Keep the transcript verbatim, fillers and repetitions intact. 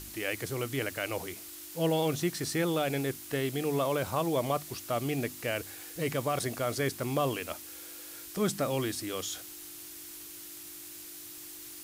minuuttia, eikä se ole vieläkään ohi. Olo on siksi sellainen, ettei minulla ole halua matkustaa minnekään, eikä varsinkaan seistä mallina. Toista olisi, jos...